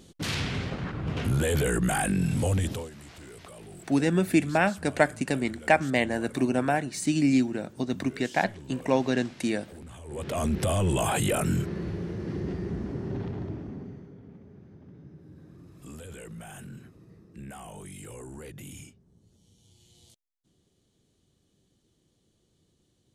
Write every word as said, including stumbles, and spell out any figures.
Leatherman monitoimityökalu. Podem afirmar que pràcticament cap mena de programari, sigui lliure o de propietat, inclou garantia. Kun haluat antaa lahjan. Leatherman, now you're ready.